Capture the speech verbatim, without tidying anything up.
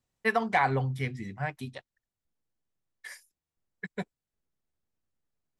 ไม่ต้องการลงเกมสี่สิบห้ากิกอะ